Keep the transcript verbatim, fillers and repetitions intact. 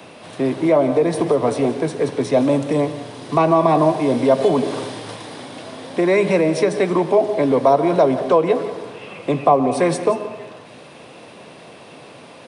eh, y a vender estupefacientes, especialmente mano a mano y en vía pública. Tiene injerencia este grupo en los barrios La Victoria, en Pablo sexto,